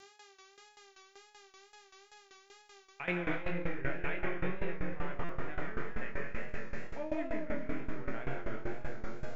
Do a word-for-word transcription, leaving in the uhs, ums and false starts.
I know that I don't